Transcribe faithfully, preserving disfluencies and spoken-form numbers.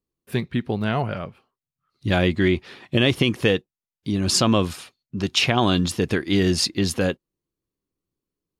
think people now have. Yeah, I agree. And I think that, you know, some of the challenge that there is, is that